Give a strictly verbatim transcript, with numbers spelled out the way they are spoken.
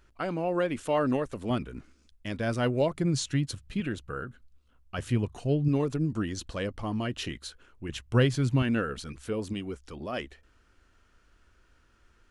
I am already far north of London, and as I walk in the streets of Petersburg, I feel a cold northern breeze play upon my cheeks, which braces my nerves and fills me with delight.